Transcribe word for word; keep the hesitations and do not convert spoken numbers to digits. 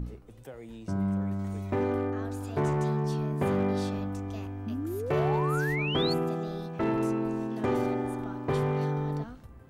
it, it very easily, very quickly. I would say to teachers, you should get experience from Mister Lee and learn, but try harder.